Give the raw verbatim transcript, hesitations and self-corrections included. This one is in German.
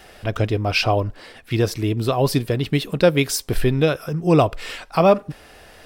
Dann könnt ihr mal schauen, wie das Leben so aussieht, wenn ich mich unterwegs befinde im Urlaub. Aber